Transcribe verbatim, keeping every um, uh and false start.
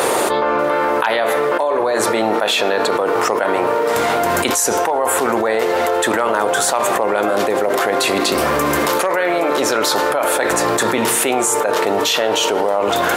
I have always been passionate about programming. It's a powerful way to learn how to solve problems and develop creativity. Programming is also perfect to build things that can change the world